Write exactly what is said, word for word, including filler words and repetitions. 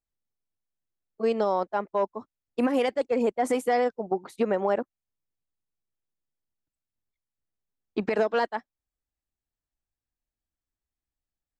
Uy, no, tampoco. Imagínate que el G T A seis salga con bugs, yo me muero y pierdo plata.